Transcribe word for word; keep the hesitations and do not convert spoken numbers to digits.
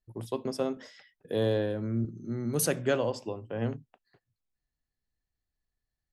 كورسات مثلا آه، م- مسجلة أصلا، فاهم؟